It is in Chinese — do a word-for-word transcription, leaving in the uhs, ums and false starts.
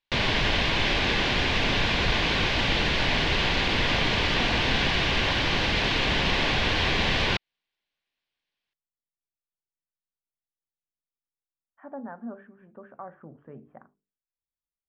她的男朋友是不是都是二十五岁以下？